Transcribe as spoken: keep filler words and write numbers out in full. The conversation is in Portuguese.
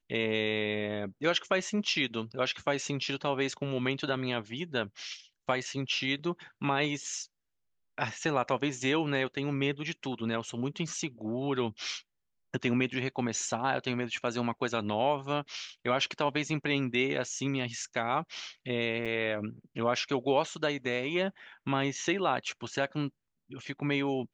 É, eu acho que faz sentido. Eu acho que faz sentido, talvez, com o momento da minha vida, faz sentido, mas, ah, sei lá, talvez eu, né, eu tenho medo de tudo, né? Eu sou muito inseguro, eu tenho medo de recomeçar, eu tenho medo de fazer uma coisa nova. Eu acho que talvez empreender assim, me arriscar. é, Eu acho que eu gosto da ideia, mas sei lá, tipo, será que eu não- eu fico meio